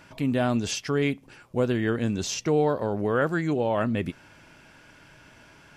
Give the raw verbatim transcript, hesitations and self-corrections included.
walking down the street, whether you're in the store or wherever you are, maybe